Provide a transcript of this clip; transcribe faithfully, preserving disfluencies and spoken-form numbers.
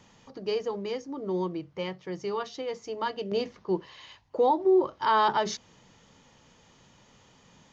português é o mesmo nome, Tetras. Eu achei assim magnífico como a, a